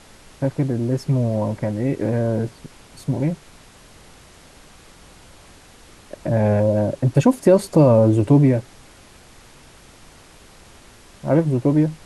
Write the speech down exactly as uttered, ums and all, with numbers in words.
فاكر اللي اسمه كان ايه آه اسمه ايه آه انت شفت يا اسطى زوتوبيا؟ عارف زوتوبيا؟